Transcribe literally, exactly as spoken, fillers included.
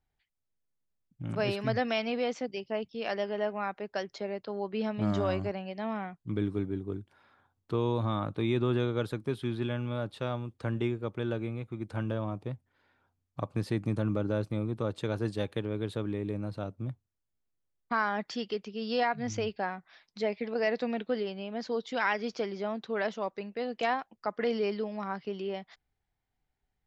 हम्म, वही इसकी। मतलब मैंने भी ऐसा देखा है कि अलग अलग वहाँ पे कल्चर है, तो वो भी हम इंजॉय हाँ करेंगे ना वहाँ। बिल्कुल बिल्कुल। तो हाँ, तो ये दो जगह कर सकते हैं। स्विट्ज़रलैंड में अच्छा हम ठंडी के कपड़े लगेंगे क्योंकि ठंड है वहाँ पे। अपने से इतनी ठंड बर्दाश्त नहीं होगी, तो अच्छे खासे जैकेट वगैरह सब ले लेना साथ में। हाँ ठीक है ठीक है, ये आपने हम्म। सही कहा। जैकेट वगैरह तो मेरे को लेनी है, मैं सोच रही हूँ आज ही चली जाऊँ थोड़ा शॉपिंग पे, तो क्या कपड़े ले लूँ वहाँ के लिए।